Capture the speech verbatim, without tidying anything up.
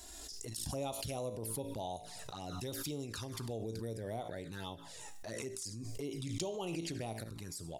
It's playoff caliber football. Uh, they're feeling comfortable with where they're at right now. It's it, you don't want to get your back up against the wall.